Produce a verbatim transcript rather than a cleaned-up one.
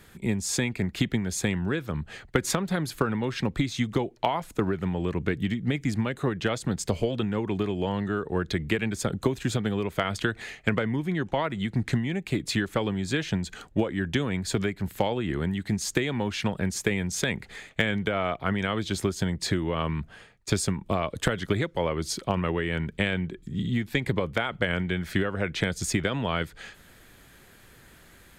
in sync and keeping the same rhythm. But sometimes for an emotional piece, you go off the rhythm a little bit. You do make these micro adjustments to hold a note a little longer or to get into some, go through something a little faster. And by moving your body, you can communicate to your fellow musicians what you're doing so they can follow you, and you can stay emotional and stay in sync. And uh, I mean, I was just listening to um, to some uh, Tragically Hip while I was on my way in, and you think about that band, and if you ever had a chance to see them live,